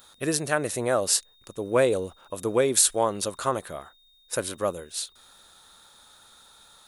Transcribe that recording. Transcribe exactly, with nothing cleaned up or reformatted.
It isn't anything else but the wail of the wave swans of Connachar, said his brothers.